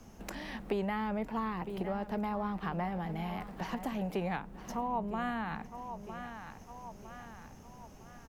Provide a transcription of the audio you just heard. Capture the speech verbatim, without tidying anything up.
ปีหน้าไม่พลาดคิดว่าถ้าแม่ว่างพาแม่มาแน่ประทับใจจริงๆค่ะชอบมากชอบมาก